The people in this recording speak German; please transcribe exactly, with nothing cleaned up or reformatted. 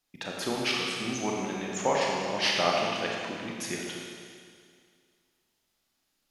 Meditationsschriften wurden in den Vorschau aus Staat und Recht publiziert.